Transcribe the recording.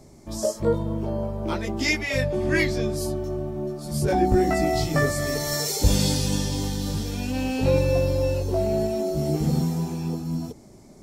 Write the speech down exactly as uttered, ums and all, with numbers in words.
And He give you reasons to celebrate in Jesus' name.